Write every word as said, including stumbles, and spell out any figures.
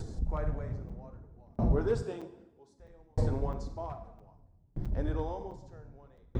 quite a ways in the water to walk. Where this thing will stay almost in one spot and walk. And it'll almost turn one eighty.